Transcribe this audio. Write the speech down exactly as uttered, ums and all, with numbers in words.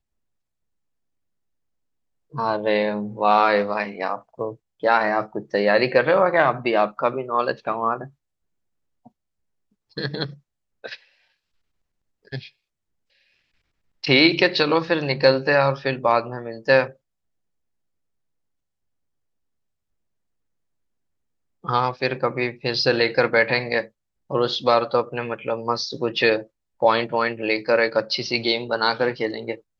अरे वाह भाई, आपको क्या है? आप कुछ तैयारी कर रहे हो क्या? आप भी, आपका भी नॉलेज कमाल है। ठीक है, चलो फिर निकलते हैं और फिर बाद में मिलते हैं। हाँ, फिर कभी फिर से लेकर बैठेंगे। और उस बार तो अपने मतलब मस्त कुछ पॉइंट पॉइंट लेकर एक अच्छी सी गेम बनाकर खेलेंगे।